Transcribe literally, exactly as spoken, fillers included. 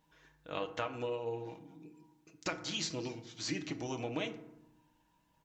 Там, там дійсно, ну, звідки були моменти,